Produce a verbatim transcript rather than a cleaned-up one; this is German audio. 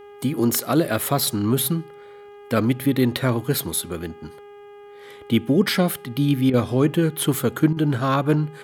die uns alle erfassen müssen, damit wir den Terrorismus überwinden. Die Botschaft, die wir heute zu verkünden haben,